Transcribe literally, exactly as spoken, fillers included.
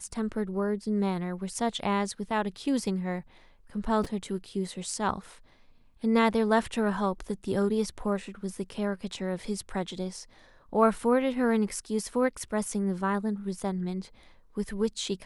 Juliet's tempered words and manner were such as, without accusing her, compelled her to accuse herself, and neither left her a hope that the odious portrait was the caricature of his prejudice, or afforded her an excuse for expressing the violent resentment with which she